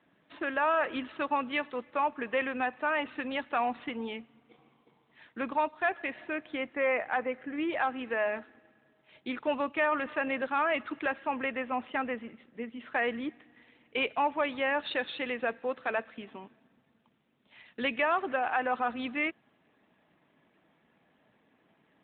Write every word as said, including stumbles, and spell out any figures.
Ceux-là, ils se rendirent au temple dès le matin et se mirent à enseigner. Le grand prêtre et ceux qui étaient avec lui arrivèrent. Ils convoquèrent le Sanhédrin et toute l'assemblée des anciens des, des Israélites et envoyèrent chercher les apôtres à la prison. Les gardes, à leur arrivée,